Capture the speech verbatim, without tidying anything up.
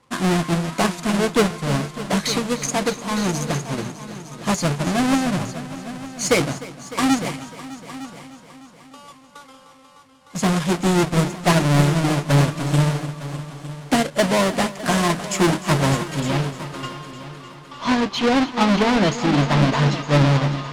دفتر دوم بخش صد و پانزده غذاهای صدا اندک زاهدی بود در میان بادیه، در عبادت غرق چون عبادیه. حاجیان آنجا رسیدند از گناه،